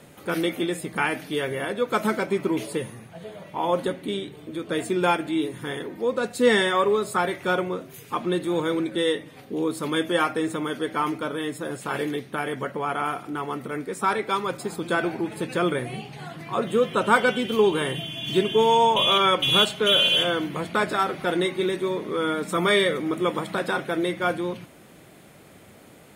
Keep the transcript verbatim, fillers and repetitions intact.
करने के लिए शिकायत किया गया है, जो कथाकथित रूप से है। और जबकि जो तहसीलदार जी हैं वो बहुत अच्छे हैं और वो सारे कर्म अपने जो है उनके वो समय पे आते हैं, समय पे काम कर रहे हैं, सारे निपटारे, बंटवारा, नामांतरण के सारे काम अच्छे सुचारू रूप से चल रहे हैं। और जो तथाकथित लोग हैं जिनको भ्रष्ट भ्रष्टाचार करने के लिए जो समय मतलब भ्रष्टाचार करने का जो